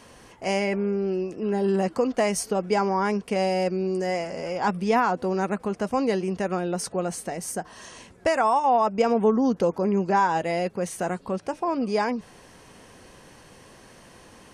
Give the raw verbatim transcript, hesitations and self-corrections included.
E, nel contesto abbiamo anche eh, avviato una raccolta fondi all'interno della scuola stessa, però abbiamo voluto coniugare questa raccolta fondi anche